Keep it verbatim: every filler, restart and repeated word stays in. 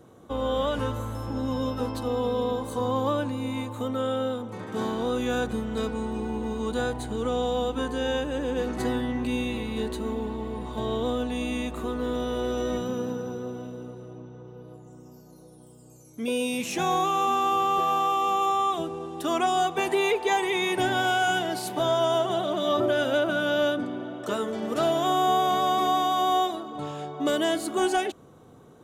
حال خوب تو خالی کنم، باید نبودت را به دلتنگی تو حالی کنم. میشد تو را به دیگری نسپارم، غم را من از گذشت